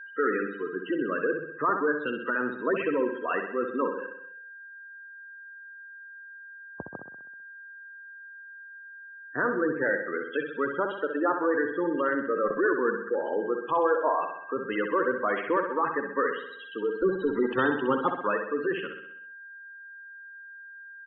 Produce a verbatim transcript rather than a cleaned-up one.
Experience was accumulated, progress in translational flight was noted. Handling characteristics were such that the operator soon learned that a rearward fall with power off could be averted by short rocket bursts to assist his return to an upright position.